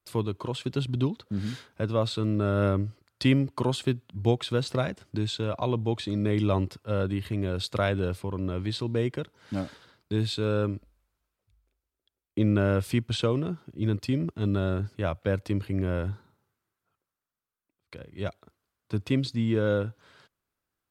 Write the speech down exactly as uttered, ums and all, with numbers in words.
voor de crossfitters bedoeld. Mm-hmm. Het was een uh, team crossfit boxwedstrijd. Dus uh, alle boxen in Nederland uh, die gingen strijden voor een uh, wisselbeker. Ja. Dus uh, in uh, vier personen in een team. En uh, ja, per team ging... Uh, kijk, ja, de teams die... Uh,